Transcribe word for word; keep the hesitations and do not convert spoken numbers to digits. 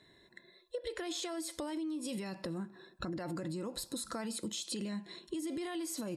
и прекращалась в половине девятого, когда в гардероб спускались учителя и забирали свои